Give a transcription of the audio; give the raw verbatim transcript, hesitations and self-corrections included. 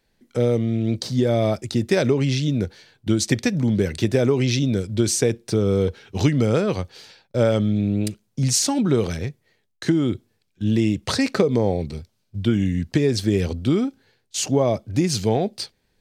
euh, qui, a, qui était à l'origine de... C'était peut-être Bloomberg qui était à l'origine de cette euh, rumeur. Euh, il semblerait que les précommandes du P S V R deux soient décevantes